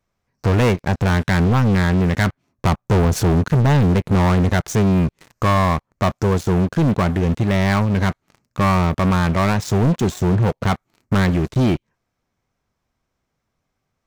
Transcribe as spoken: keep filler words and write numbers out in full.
ตัวเลขอัตราการว่างงานเนี่ยนะครับปรับตัวสูงขึ้นบ้างเล็กน้อยนะครับซึ่งก็ปรับตัวสูงขึ้นกว่าเดือนที่แล้วนะครับก็ประมาณร้อยละ ศูนย์จุดศูนย์หก ครับมาอยู่ที่